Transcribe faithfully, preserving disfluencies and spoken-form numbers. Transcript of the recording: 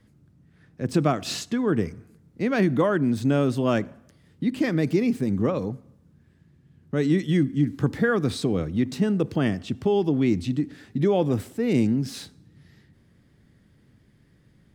It's about stewarding. Anybody who gardens knows, like, you can't make anything grow, right? You you you prepare the soil, you tend the plants, you pull the weeds, you do you do all the things,